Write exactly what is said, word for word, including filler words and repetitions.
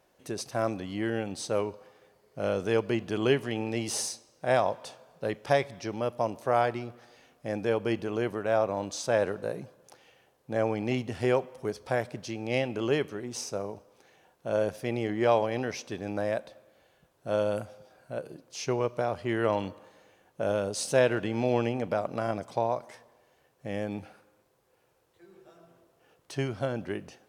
this time of the year, and so uh, they'll be delivering these out. They package them up on Friday, and they'll be delivered out on Saturday. Now, we need help with packaging and delivery, so uh, if any of y'all are interested in that, uh, uh, show up out here on uh, Saturday morning about nine o'clock, and two hundred